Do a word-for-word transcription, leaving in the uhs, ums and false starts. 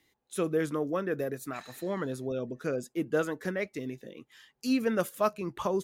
So there's no wonder that it's not performing as well because it doesn't connect to anything. Even the fucking post